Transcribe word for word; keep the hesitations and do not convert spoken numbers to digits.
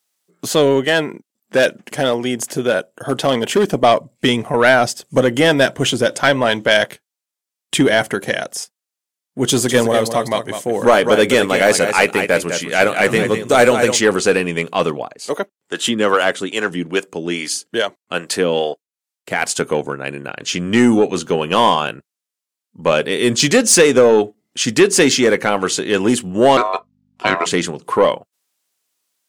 So again, that kind of leads to that her telling the truth about being harassed. But again, that pushes that timeline back to after Cats, which is again, which is, what, again I was what I was talking about before. Right, but again, but again like, like I said, I, said, I think I that's think what she. I don't. I think. I, think, I don't think she ever said anything otherwise. Okay. That she never actually interviewed with police. Yeah. Until Cats took over in ninety-nine. She knew what was going on, but and she did say though she did say she had a conversation, at least one conversation with Crow.